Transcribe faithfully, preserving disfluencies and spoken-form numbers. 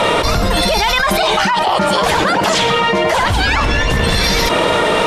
けられません。